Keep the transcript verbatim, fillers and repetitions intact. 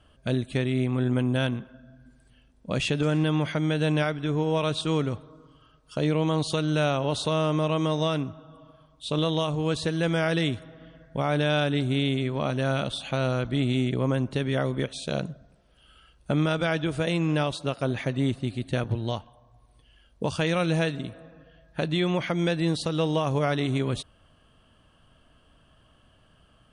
الكريم المنان، وأشهد أن محمدًا عبده ورسوله خير من صلى وصام رمضان، صلى الله وسلم عليه وعلى آله وعلى أصحابه ومن تبعه بإحسان. أما بعد، فإن أصدق الحديث كتاب الله، وخير الهدي هدي محمد صلى الله عليه وسلم،